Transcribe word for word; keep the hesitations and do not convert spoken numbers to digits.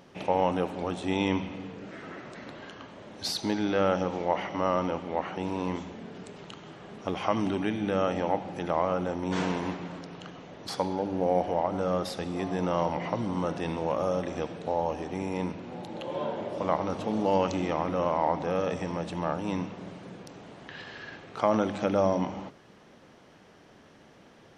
الشيطان الرجيم. بسم الله الرحمن الرحيم. الحمد لله رب العالمين، صلى الله على سيدنا محمد وآله الطاهرين، ولعنة الله على أعدائهم أجمعين. كان الكلام